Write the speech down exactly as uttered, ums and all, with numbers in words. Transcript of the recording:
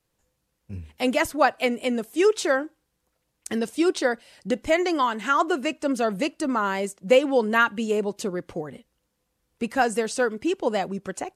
Mm. And guess what? In, in the future, in the future, depending on how the victims are victimized, they will not be able to report it because there's certain people that we protect